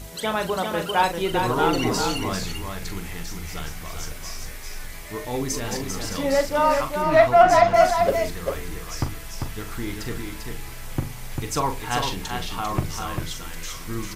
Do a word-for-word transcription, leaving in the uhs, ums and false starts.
Cea mai bună prestație de producție. We're always asking ourselves, how can we help them create their ideas, their creativity? It's our passion to empower designers with true